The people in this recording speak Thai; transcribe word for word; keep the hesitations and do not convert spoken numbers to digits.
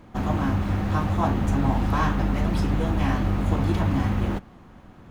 ก็มาพักผ่อนสมองบ้างแบบไม่ต้องคิดเรื่องงานคนที่ทำงานเยอะ